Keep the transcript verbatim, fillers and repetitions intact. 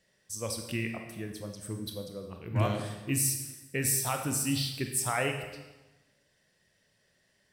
du sagst, okay, ab vierundzwanzig, fünfundzwanzig oder was auch immer, ja. ist, es hatte sich gezeigt,